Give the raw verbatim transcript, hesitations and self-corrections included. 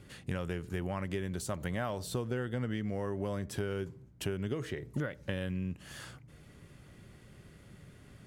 you know, they they want to get into something else, so they're going to be more willing to to negotiate. Right. And